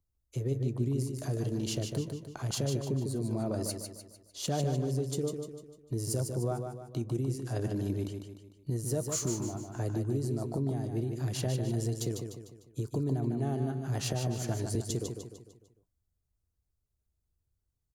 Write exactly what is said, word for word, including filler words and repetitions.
ebe degrees abiri n'ishatu aha shaaha ikumi z'omumwabazi. Shaaha emwe z'ekiro niziza kuba degrees abiri n'ibiri, niziza kushuuma aha degrees makumi abiri aha shaaha ina z'ekiro, ikumi na munaana aha shaaha mushanju z'ekiro.